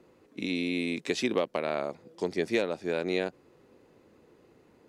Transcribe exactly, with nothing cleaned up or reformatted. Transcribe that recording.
y que sirva para concienciar a la ciudadanía